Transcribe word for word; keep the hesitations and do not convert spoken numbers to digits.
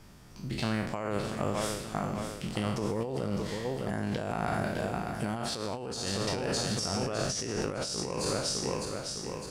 becoming a part of, of um, you know, the world and the world and uh, and uh, you know, I've sort of always been into it, and so I'm glad to see that the rest of the world, the rest of the world, the rest of the world.